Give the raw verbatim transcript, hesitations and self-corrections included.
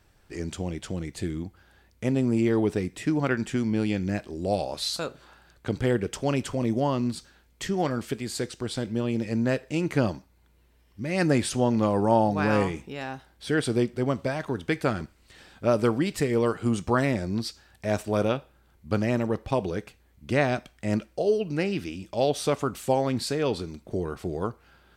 in twenty twenty-two, ending the year with a two hundred two million dollars net loss, oh. compared to twenty twenty-one's two hundred fifty-six percent million in net income. Man, they swung the wrong wow. way. Yeah. Seriously, they, they went backwards big time. Uh, the retailer whose brands, Athleta, Banana Republic, Gap, and Old Navy all suffered falling sales in quarter four,